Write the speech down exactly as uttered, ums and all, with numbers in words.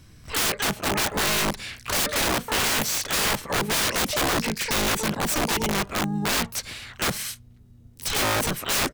part of a wetland, clearing the forest of over two hundred trees and also digging up a lot of tons of earth